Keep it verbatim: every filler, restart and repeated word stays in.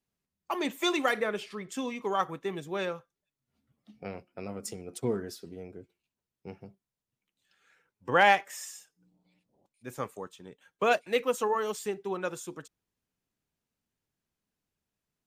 I mean, Philly right down the street too. You can rock with them as well. Mm, another team notorious for being good. Mm-hmm. Brax. That's unfortunate. But Nicholas Arroyo sent through another super.